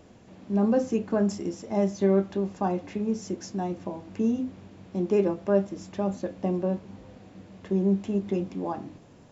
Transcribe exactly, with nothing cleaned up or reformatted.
Number sequence is S zero two five three six nine four P and date of birth is twelve September twenty twenty one.